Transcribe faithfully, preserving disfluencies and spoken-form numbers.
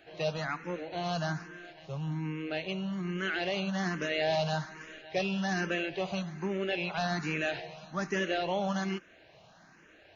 اتبع قرآنه ثم إن علينا بيانه كلا بل تحبون العاجلة وتذرون